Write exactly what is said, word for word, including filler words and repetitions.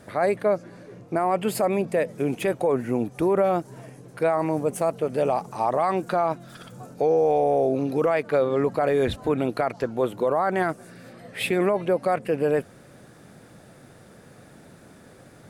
Hai că mi-am adus aminte în ce conjunctură, că am învățat-o de la Aranca, o unguroaică lui care eu îi spun în carte Bozgoroanea, și în loc de o carte de